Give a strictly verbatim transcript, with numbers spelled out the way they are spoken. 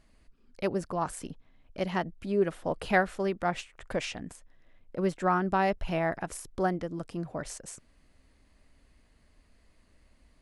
It was glossy. It had beautiful, carefully brushed cushions. It was drawn by a pair of splendid-looking horses.